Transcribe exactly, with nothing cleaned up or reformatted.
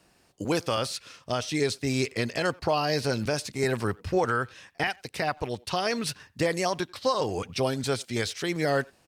with us. Uh, she is the an enterprise investigative reporter at the Capital Times. Danielle Duclos joins us via StreamYard